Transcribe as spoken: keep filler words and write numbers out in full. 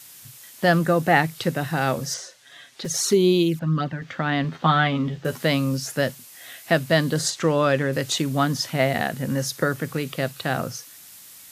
them go back to the house to see the mother try and find the things that have been destroyed or that she once had in this perfectly kept house.